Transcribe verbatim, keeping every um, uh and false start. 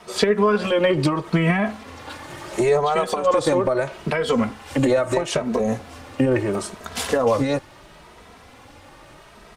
Set wise लेने की जरूरत नहीं है। ये हमारा फर्स्ट सैंपल है ढाई सौ में, ये आप देख सकते हैं। ये देखिए क्या बात है।